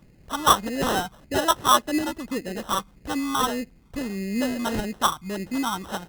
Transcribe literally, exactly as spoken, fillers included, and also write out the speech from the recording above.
ข้างหลังฉันเลยแล้วราคาก็ไม่ได้ถูกๆเลยนะคะทำไมถึงมีแมลงสาบเดินที่นานค่ะ